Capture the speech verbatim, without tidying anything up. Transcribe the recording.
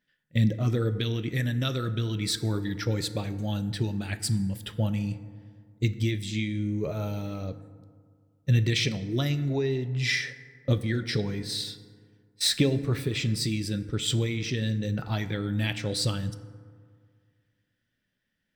and other ability and another ability score of your choice by one to a maximum of twenty. It gives you uh, an additional language of your choice, skill proficiencies in persuasion and either natural science.